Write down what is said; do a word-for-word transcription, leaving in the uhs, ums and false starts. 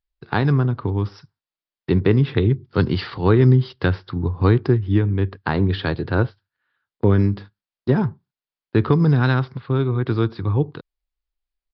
einem meiner Co-Hosts, dem Benny Shay. Und ich freue mich, dass du heute hier mit eingeschaltet hast. Und ja, willkommen in der allerersten Folge. Heute soll es überhaupt